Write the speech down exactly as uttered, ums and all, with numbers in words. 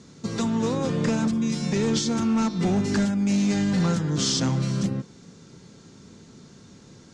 Tão louca, me beija na boca, me ama no chão.